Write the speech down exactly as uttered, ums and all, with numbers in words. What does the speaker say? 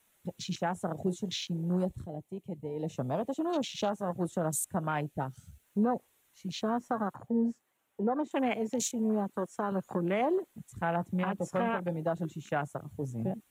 שישה עשר אחוז של שינוי התחלתי כדי לשמר את השינוי, או שישה עשר אחוז של הסכמה איתך? לא, שישה עשר אחוז, לא משנה איזה שינוי את רוצה לחולל, את צריכה להטמיע אותו קודם כל במידה של שישה עשר אחוזים.